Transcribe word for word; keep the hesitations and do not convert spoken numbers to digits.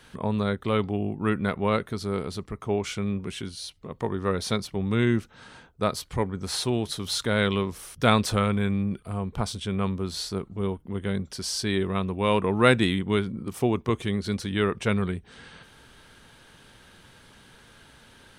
on their global route network as a as a precaution, which is probably a very sensible move. That's probably the sort of scale of downturn in um, passenger numbers that we'll, we're going to see around the world. Already, with the forward bookings into Europe generally